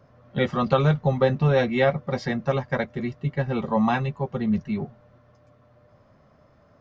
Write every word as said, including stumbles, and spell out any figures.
El frontal del convento de Aguiar presenta las características del románico primitivo.